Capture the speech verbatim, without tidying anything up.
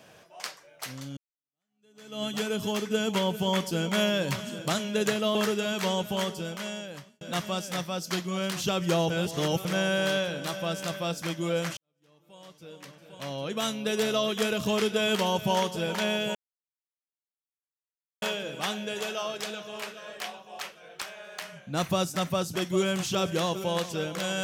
دلا گره خورده با فاطمه، بند دلا خورده با فاطمه. نفس نفس بگو امشب یا فاطمه، نفس نفس بگو امشب یا فاطمه. آی بند دلا گره خورده با فاطمه، بند دلا گره خورده با فاطمه. نفس نفس بگو امشب یا فاطمه.